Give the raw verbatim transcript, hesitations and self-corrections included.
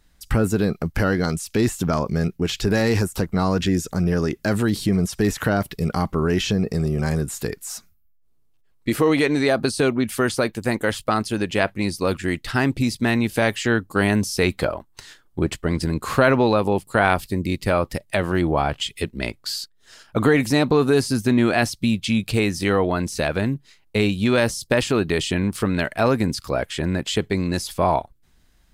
president of Paragon Space Development, which today has technologies on nearly every human spacecraft in operation in the United States. Before we get into the episode, we'd first like to thank our sponsor, the Japanese luxury timepiece manufacturer Grand Seiko, which brings an incredible level of craft and detail to every watch it makes. A great example of this is the new S B G K zero one seven, a U S special edition from their Elegance collection that's shipping this fall.